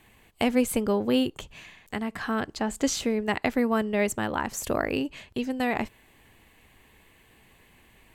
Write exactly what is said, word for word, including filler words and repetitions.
every single week, and I can't just assume that everyone knows my life story, even though I